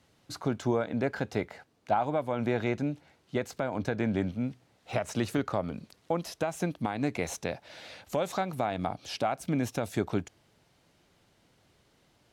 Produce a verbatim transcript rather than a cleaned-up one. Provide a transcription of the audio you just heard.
Kultur in der Kritik. Darüber wollen wir reden, jetzt bei Unter den Linden. Herzlich willkommen. Und das sind meine Gäste. Wolfgang Weimer, Staatsminister für Kultur